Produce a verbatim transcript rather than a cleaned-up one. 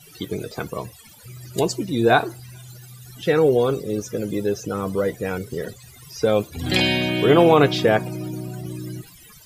keeping the tempo. Once we do that, channel one is going to be this knob right down here. So we're going to want to check